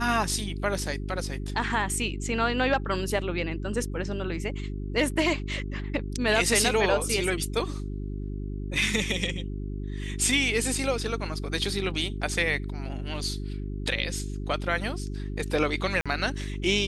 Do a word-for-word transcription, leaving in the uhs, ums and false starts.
Ah, sí, Parasite, Parasite. Ajá, sí, sí, no, no iba a pronunciarlo bien, entonces por eso no lo hice. Este, me da ese pena, sí lo, pero sí. ¿Sí lo he visto? Sí, ese sí lo, sí lo conozco. De hecho, sí lo vi hace como unos tres, cuatro años. Este, lo vi con mi hermana. Y